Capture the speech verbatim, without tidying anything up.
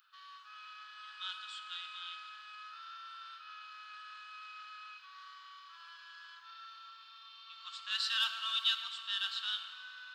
Yamata Sulaiman. είκοσι τέσσερα χρόνια πως πέρασαν